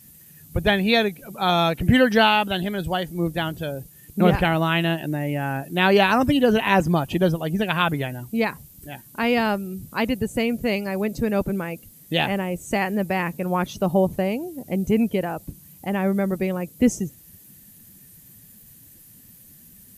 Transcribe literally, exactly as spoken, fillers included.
But then he had a uh, computer job. Then him and his wife moved down to North yeah. Carolina, and they uh, now, yeah, I don't think he does it as much. He does it like he's like a hobby guy now. Yeah, yeah. I um I did the same thing. I went to an open mic. Yeah. And I sat in the back and watched the whole thing and didn't get up. And I remember being like, "This is."